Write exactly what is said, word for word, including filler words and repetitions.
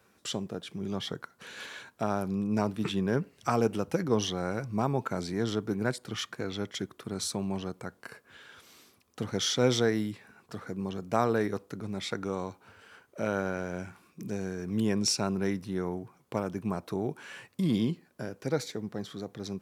sprzątać mój loszek na odwiedziny, ale dlatego, że mam okazję, żeby grać troszkę rzeczy, które są może tak trochę szerzej, trochę może dalej od tego naszego e, e, Me and Sun Radio paradygmatu. I e, teraz chciałbym Państwu zaprezentować